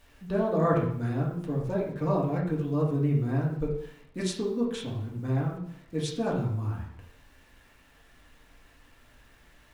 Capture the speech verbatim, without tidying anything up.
Downhearted man, for thank God I could love any man, but it's the looks on him, ma'am, it's that I mind.